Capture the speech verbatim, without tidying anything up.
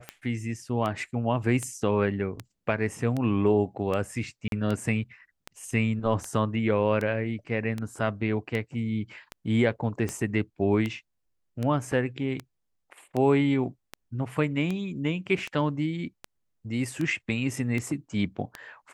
fiz isso acho que uma vez só, velho. Pareceu um louco assistindo assim, sem noção de hora e querendo saber o que é que ia acontecer depois. Uma série que foi, o- não foi nem, nem questão de, de suspense nesse tipo.